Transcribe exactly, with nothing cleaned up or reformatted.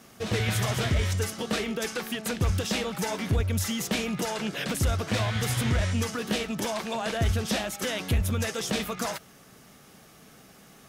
Ich war's ein echtes Problem, da hat der vierzehn Tag der Schädel gewagelt, wo M Cs gehen baden, weil selber glauben, dass zum Rappen nur blöd reden brauchen. Alter, ich ein Scheißdreck, kennt's mir nicht als Schnee verkauft.